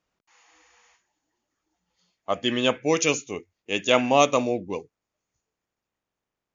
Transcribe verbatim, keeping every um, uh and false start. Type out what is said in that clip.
А ты меня почувствуй, я тебя матом угол.